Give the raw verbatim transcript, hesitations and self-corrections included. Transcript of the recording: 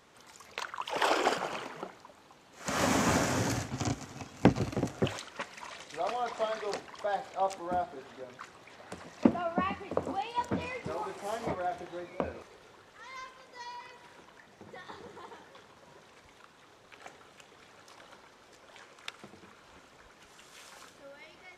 I want to try and go back up the rapids again. The rapids way up there? No, the tiny rapids right there.